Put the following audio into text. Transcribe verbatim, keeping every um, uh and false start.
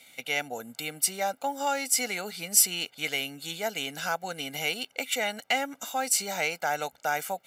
嘅門店之一。公開資料顯示，二零二一年下半年起 ，H and M 開始喺大陸大幅